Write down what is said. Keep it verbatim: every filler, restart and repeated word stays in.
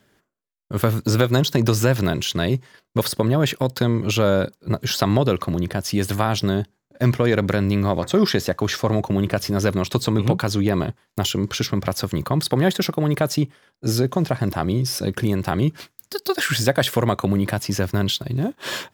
We, z wewnętrznej do zewnętrznej, bo wspomniałeś o tym, że już sam model komunikacji jest ważny employer brandingowo, co już jest jakąś formą komunikacji na zewnątrz, to co my mhm. pokazujemy naszym przyszłym pracownikom. Wspomniałeś też o komunikacji z kontrahentami, z klientami. To, to też już jest jakaś forma komunikacji zewnętrznej, nie?